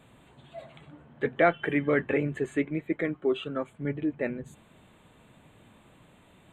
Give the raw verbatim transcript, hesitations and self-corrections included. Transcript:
The Duck River drains a significant portion of Middle Tennessee.